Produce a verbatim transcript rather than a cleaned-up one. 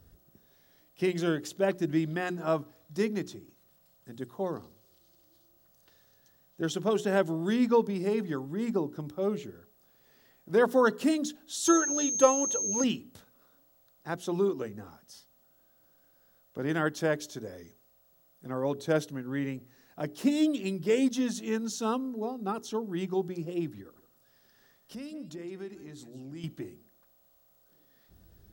Kings are expected to be men of dignity and decorum. They're supposed to have regal behavior, regal composure. Therefore, kings certainly don't leap. Absolutely not. But in our text today, in our Old Testament reading, a king engages in some, well, not so regal behavior. King David is leaping.